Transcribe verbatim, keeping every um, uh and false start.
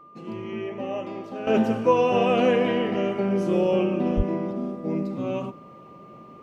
Niemand hätte weinen sollen und hat